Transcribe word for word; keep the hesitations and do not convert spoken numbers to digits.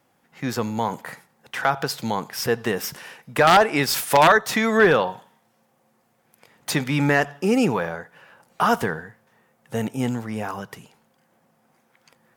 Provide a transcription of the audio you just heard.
he was a monk, a Trappist monk, said this: God is far too real to be met anywhere other than in reality.